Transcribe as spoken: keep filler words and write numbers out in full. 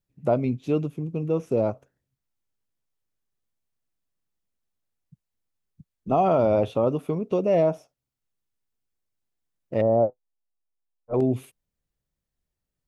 Da mentira do filme que não deu certo. Não, a história do filme todo é essa. É, é o